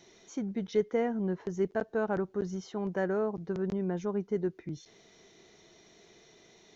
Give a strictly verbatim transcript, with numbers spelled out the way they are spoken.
Le déficit budgétaire ne faisait pas peur à l'opposition d'alors, devenue majorité depuis.